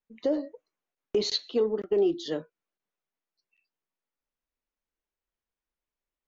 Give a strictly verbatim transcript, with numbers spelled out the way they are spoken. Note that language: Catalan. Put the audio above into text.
És qui l'organitza.